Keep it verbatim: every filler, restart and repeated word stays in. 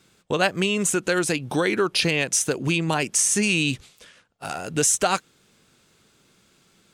Well, that means that there's a greater chance that we might see uh, the stock